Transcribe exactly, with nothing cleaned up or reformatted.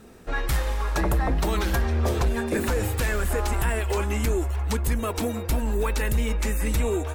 The first time I said I only you. Mutima boom boom, what I need is you.